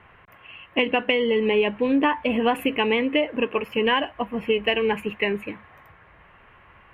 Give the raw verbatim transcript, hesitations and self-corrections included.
El papel del mediapunta es básicamente proporcionar o facilitar una asistencia.